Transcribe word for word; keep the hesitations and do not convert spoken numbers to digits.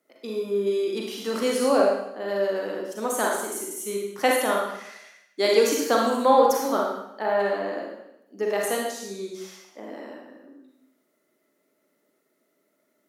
et, et puis de réseau. Euh, finalement, c'est, un, c'est, c'est, c'est presque un... Il y, a, il y a aussi tout un mouvement autour euh, de personnes qui... Euh,